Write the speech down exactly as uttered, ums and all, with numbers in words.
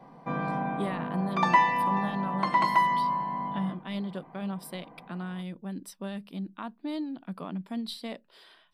Yeah, and then from then I left. Um, I ended up going off sick and I went to work in admin. I got an apprenticeship.